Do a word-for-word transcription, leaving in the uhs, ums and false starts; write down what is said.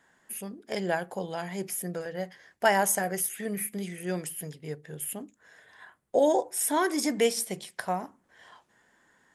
Eller, kollar hepsini böyle bayağı serbest suyun üstünde yüzüyormuşsun gibi yapıyorsun. O sadece beş dakika.